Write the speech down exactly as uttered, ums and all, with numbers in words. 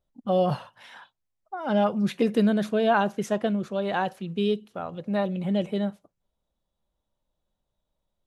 آه، أنا مشكلتي إن أنا شوية قاعد في سكن وشوية قاعد في البيت، فباتنقل من هنا لهنا.